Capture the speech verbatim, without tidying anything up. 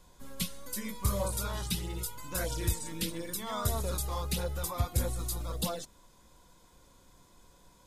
Ты просто жди, даже если не вернется, тот этого придется туда плачет.